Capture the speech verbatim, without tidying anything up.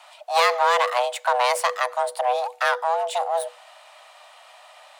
E agora a gente começa a construir aonde os